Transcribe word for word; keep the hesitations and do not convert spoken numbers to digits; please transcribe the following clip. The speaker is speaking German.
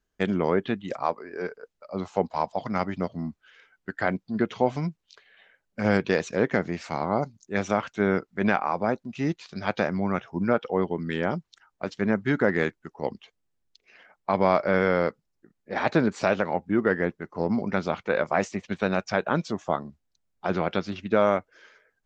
kenne Leute, die arbe- äh, also vor ein paar Wochen habe ich noch einen Bekannten getroffen, äh, der ist L K W-Fahrer. Er sagte, wenn er arbeiten geht, dann hat er im Monat hundert Euro mehr, als wenn er Bürgergeld bekommt. Aber äh, er hatte eine Zeit lang auch Bürgergeld bekommen und dann sagte er, er weiß nichts mit seiner Zeit anzufangen. Also hat er sich wieder